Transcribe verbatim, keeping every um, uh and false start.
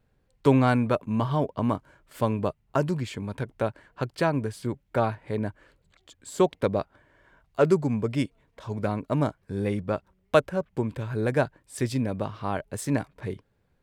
ꯇꯣꯉꯥꯟꯕ ꯃꯍꯥꯎ ꯑꯃ ꯐꯪꯕ ꯑꯗꯨꯒꯤꯁꯨ ꯃꯊꯛꯇ ꯍꯛꯆꯥꯡꯗꯁꯨ ꯀꯥ ꯍꯦꯟꯅ ꯁꯣꯛꯇꯕ ꯑꯗꯨꯒꯨꯝꯕꯒꯤ ꯊꯧꯗꯥꯡ ꯑꯃ ꯂꯩꯕ ꯄꯠꯊ ꯄꯨꯝꯊꯍꯜꯂꯒ ꯁꯤꯖꯤꯟꯅꯕ ꯍꯥꯔ ꯑꯁꯤꯅ ꯐꯩ꯫